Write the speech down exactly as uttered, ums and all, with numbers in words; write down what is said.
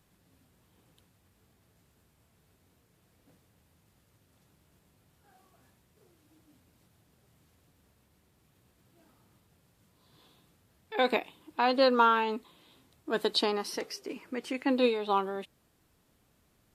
Okay, I did mine with a chain of sixty, but you can do yours longer.